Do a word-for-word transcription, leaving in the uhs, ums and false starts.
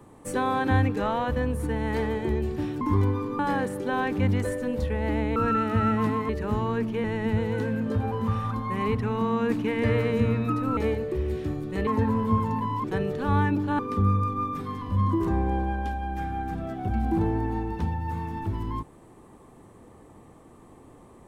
Sun and garden scent, past like a distant train. When it all came, then it all came to end, then it, and time passed.